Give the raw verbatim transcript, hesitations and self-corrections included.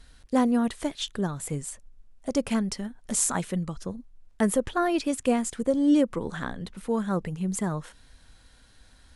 Lanyard fetched glasses, a decanter, a siphon bottle, and supplied his guest with a liberal hand before helping himself.